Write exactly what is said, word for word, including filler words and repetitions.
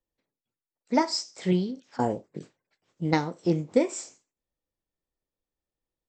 plus three R P. Now in this